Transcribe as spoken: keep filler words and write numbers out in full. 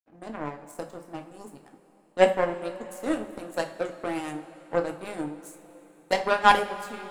minerals such as magnesium. Therefore, we may consume things like oat bran or legumes that we're not able to